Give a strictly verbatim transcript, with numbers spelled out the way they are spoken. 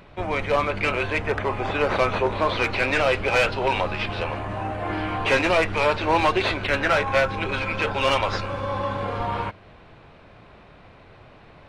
Bu boyunca Ahmet Can özellikle profesör efendisi olduktan sonra kendine ait bir hayatı olmadı hiçbir zaman. Kendine ait bir hayatın olmadığı için kendine ait hayatını özgürce kullanamazsın.